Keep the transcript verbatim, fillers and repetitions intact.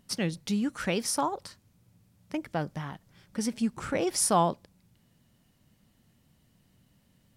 Listeners, do you crave salt? Think about that. Because if you crave salt,